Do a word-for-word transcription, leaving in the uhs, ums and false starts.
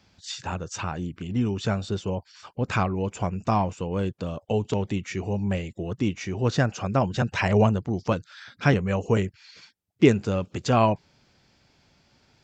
其他的差异比，例如像是说我塔罗传到所谓的欧洲地区或美国地区，或像传到我们像台湾的部分，它有没有会变得比较